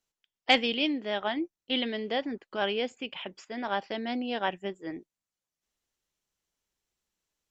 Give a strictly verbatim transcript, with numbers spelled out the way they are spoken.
Ad ilin daɣen ilmendad n tkeryas i iḥebbsen ɣer tama n yiɣerbazen.